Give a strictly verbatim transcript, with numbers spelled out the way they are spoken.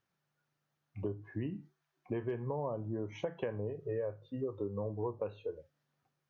Depuis, l'événement a lieu chaque année et attire de nombreux passionnés.